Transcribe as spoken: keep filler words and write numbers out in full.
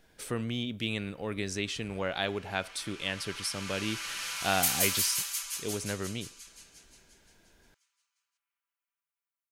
For me, being in an organization where I would have to answer to somebody, uh, I just, it was never me.